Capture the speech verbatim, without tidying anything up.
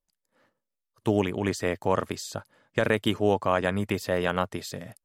Tuuli ulisee korvissa ja reki huokaa ja nitisee ja natisee.